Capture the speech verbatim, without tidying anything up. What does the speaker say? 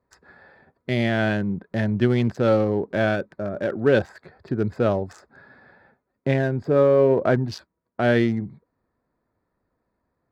and and doing so at uh, at risk to themselves. And so I'm just I